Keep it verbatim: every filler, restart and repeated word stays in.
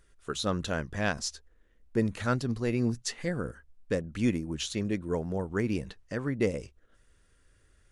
for some time past, been contemplating with terror that beauty which seemed to grow more radiant every day.